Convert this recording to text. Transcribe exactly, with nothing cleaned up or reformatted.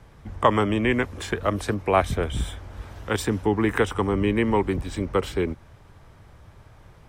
Com a mínim amb cent places. A cent públiques com a mínim el vint-i-cinc per cent.